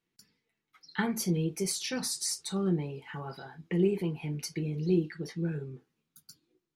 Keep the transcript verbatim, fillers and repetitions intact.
Antony distrusts Ptolemy, however, believing him to be in league with Rome.